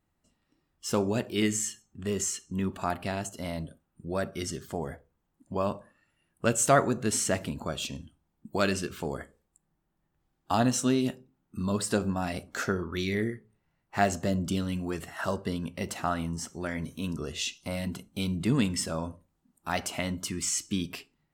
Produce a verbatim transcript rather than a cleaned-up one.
So what is this new podcast and what is it for? Well, let's start with the second question. What is it for? Honestly, most of my career has been dealing with helping Italians learn English. And in doing so, I tend to speak